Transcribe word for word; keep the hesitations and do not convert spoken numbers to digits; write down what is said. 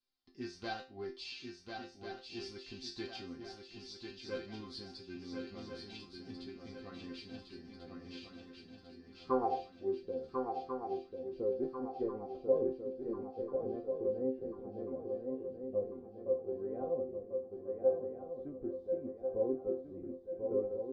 is that which is that is which is the constituent is the constituent that moves into the new incarnation, into incarnation, into incarnation. How was that? How? How? So this is getting close. This is an explanation of the reality of the reality supersedes both of these.